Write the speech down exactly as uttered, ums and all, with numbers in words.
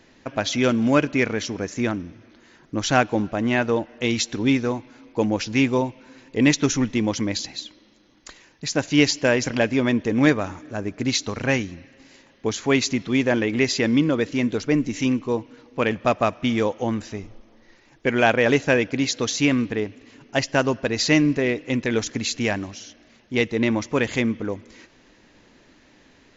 pasión, muerte y resurrección, nos ha acompañado e instruido, como os digo, en estos últimos meses. Esta fiesta es relativamente nueva, la de Cristo Rey, pues fue instituida en la Iglesia en mil novecientos veinticinco por el Papa Pío once. Pero la realeza de Cristo siempre ha estado presente entre los cristianos. Y ahí tenemos, por ejemplo,